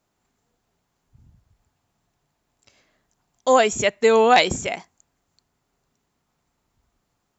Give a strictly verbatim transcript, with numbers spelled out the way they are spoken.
ойся ты ойся